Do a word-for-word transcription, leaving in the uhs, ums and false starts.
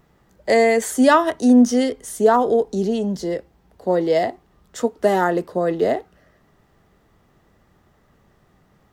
Ee, siyah inci, siyah o iri inci kolye. Çok değerli kolye.